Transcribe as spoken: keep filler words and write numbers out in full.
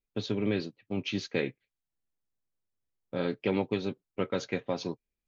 para sobremesa, tipo um cheesecake, ah, que é uma coisa por acaso que é fácil,